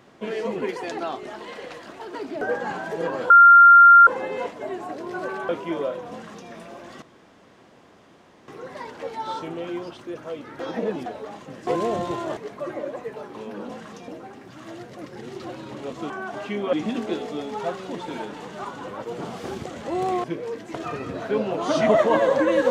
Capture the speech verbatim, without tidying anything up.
ゆっくりしてんな。野球は指名をして入る。きゅう割いるけど、確保してるやつ。でも、